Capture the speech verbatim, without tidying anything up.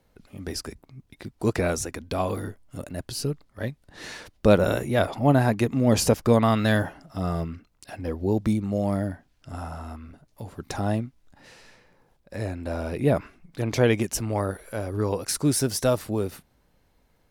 basically you could look at it as like a dollar an episode, right? But uh, yeah, I want to get more stuff going on there, um, and there will be more um, over time. And uh, yeah, gonna try to get some more uh, real exclusive stuff with